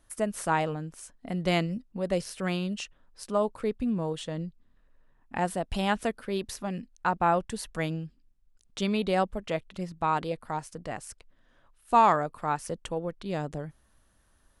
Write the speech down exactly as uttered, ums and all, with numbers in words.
Instant silence, and then, with a strange, slow creeping motion, as a panther creeps when about to spring, Jimmie Dale projected his body across the desk, far across it toward the other.